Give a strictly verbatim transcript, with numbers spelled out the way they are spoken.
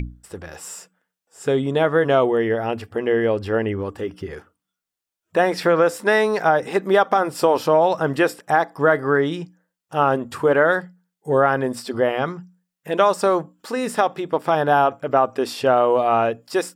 This. So you never know where your entrepreneurial journey will take you. Thanks for listening. Uh, hit me up on social. I'm just at Gregory on Twitter or on Instagram. And also, please help people find out about this show. Uh, just